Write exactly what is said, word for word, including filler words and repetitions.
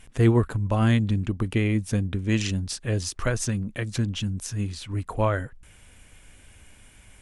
They were combined into brigades and divisions as pressing exigencies required.